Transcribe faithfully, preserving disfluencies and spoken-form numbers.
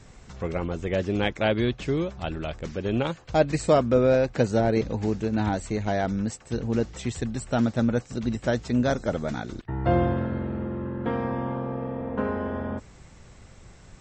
ፕሮግራም አዘጋጅና አቅራቢዎቹ አሉላ ከበደና አዲሱ አበበ ከዛሬ እሁድ ነሐሴ ሃያ አምስት ሁለት ሺህ ስድስት ዓመተ ምህረት ዝግጅታችን ጋር ቀርበናል።